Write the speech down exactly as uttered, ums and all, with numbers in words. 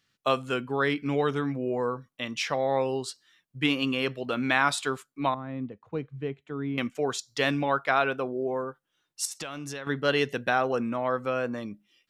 of the Great Northern War and Charles being able to mastermind a quick victory and force Denmark out of the war, stuns everybody at the Battle of Narva, and then